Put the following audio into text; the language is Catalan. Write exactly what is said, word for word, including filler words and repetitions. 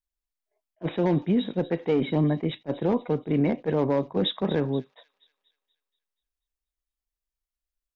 El segon pis repeteix el mateix patró que el primer però el balcó és corregut.